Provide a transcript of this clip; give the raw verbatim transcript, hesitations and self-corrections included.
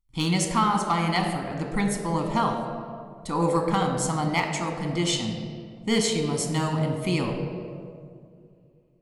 Pain is caused by an effort of the principle of health to overcome some unnatural condition. This you must know and feel.